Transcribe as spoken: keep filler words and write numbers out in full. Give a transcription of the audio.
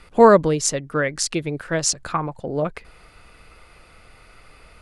Horribly, said Griggs, giving Chris a comical look.